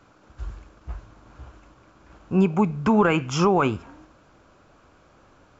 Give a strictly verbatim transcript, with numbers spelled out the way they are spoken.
не будь дурой джой